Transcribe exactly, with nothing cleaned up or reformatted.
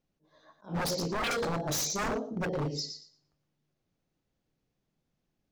amb les figures de la Passió de Crist.